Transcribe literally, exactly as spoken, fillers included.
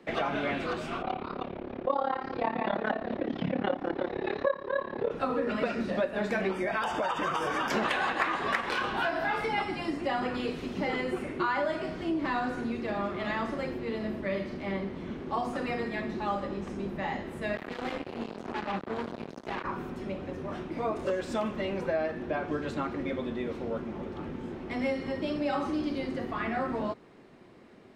Johnny answers. Well, actually, yeah, open relationship. But, but there's got to be, you ask questions. So the first thing I have to do is delegate, because I like a clean house and you don't, and I also like food in the fridge, and also we have a young child that needs to be fed. So I feel like we need to have a whole huge staff to make this work. Well, there's some things that, that we're just not going to be able to do if we're working all the time. And then the thing we also need to do is define our role.